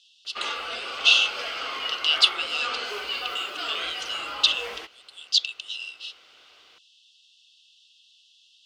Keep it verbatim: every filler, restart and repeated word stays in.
But that's really all of the time regrets people have.